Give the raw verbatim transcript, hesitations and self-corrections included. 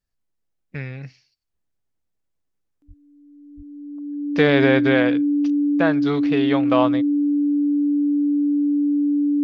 嗯，对对对，弹珠可以用到那